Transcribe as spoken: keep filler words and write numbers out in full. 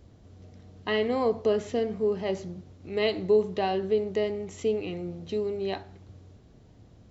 I know a person who has met both Davinder Singh and June Yap